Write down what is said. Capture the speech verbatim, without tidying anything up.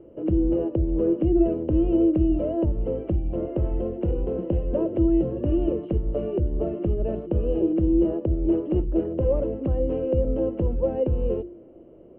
Твой день рождения, татуи свечи ты, твой день рождения, и в сливках торт с малиновым вареньем.